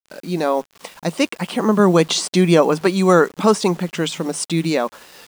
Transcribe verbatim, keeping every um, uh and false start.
you know, I think, I can't remember which studio it was, but you were posting pictures from a studio.